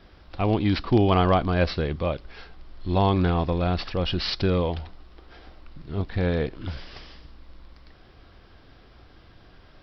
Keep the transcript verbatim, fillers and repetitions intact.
I won't use cool when I write my essay, but long now, the last thrush is still. Okay.